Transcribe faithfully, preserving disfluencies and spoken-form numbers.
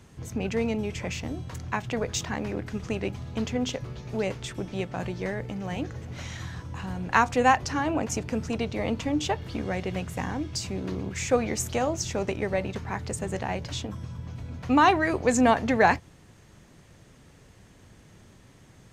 majoring in nutrition, after which time you would complete an internship, which would be about a year in length. Um, after that time, once you've completed your internship, you write an exam to show your skills, show that you're ready to practice as a dietitian. My route was not direct.